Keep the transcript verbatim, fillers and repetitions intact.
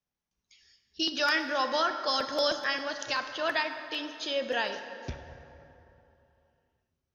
He joined Robert Curthose and was captured at Tinchebrai.